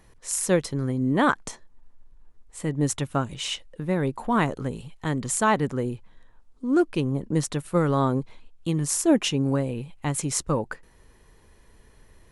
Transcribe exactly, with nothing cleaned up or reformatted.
"Certainly not," said Mister Fyshe, very quietly and decidedly, looking at Mister Furlong in a searching way as he spoke.